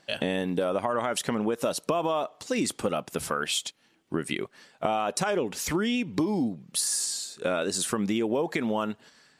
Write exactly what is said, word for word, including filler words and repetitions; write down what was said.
Yeah. And uh, the Hardo Hive's coming with us. Bubba, please put up the first review. Uh, titled Three Boobs. Uh, this is from The Awoken One.